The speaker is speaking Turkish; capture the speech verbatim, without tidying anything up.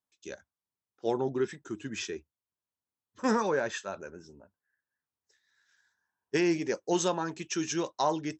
ya. Pornografi kötü bir şey. O yaşlarda en azından. E gidi. O zamanki çocuğu al getir.